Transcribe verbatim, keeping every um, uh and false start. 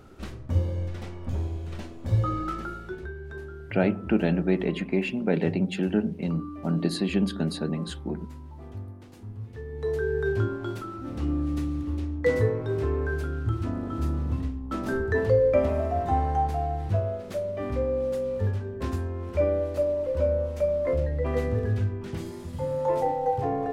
Tried to renovate education by letting children in on decisions concerning school.